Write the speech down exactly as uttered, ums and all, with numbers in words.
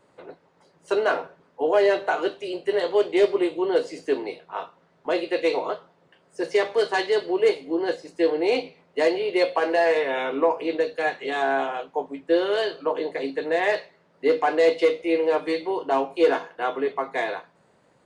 Senang. Orang yang tak reti internet pun dia boleh guna sistem ni. Ha. Mari kita tengok. Ha. Sesiapa saja boleh guna sistem ni. Janji dia pandai uh, login dekat uh, komputer, login kat internet. Dia pandai chatting dengan Facebook. Dah okey lah. Dah boleh pakai lah.